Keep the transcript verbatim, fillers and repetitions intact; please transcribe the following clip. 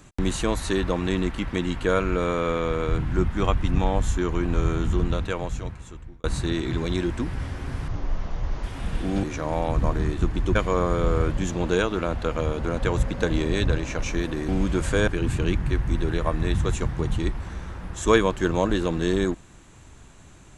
La mission, c'est d'emmener une équipe médicale euh, le plus rapidement sur une zone d'intervention qui se trouve assez éloignée de tout, où les gens dans les hôpitaux euh, du secondaire, de l'interhospitalier, d'aller chercher des ou de faire périphériques et puis de les ramener soit sur Poitiers, soit éventuellement de les emmener